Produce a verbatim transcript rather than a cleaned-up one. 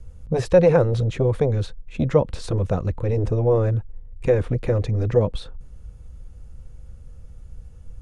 With steady hands and sure fingers, she dropped some of that liquid into the wine, carefully counting the drops.